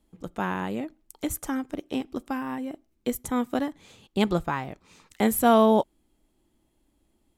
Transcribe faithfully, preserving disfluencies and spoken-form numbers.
amplifier. It's time for the amplifier. It's time for the amplifier. And so